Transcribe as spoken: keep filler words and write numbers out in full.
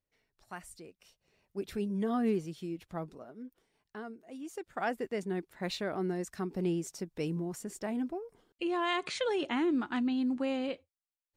plastic, which we know is a huge problem. Um, are you surprised that there's no pressure on those companies to be more sustainable? Yeah, I actually am. I mean, we're